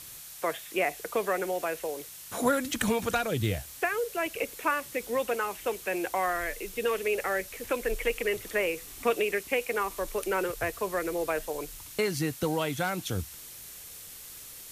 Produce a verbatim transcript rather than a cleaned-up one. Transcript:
But yes, a cover on a mobile phone. Where did you come up with that idea? Sounds like it's plastic rubbing off something, or do you know what I mean, or something clicking into place, putting either taking off or putting on a, a cover on a mobile phone. Is it the right answer?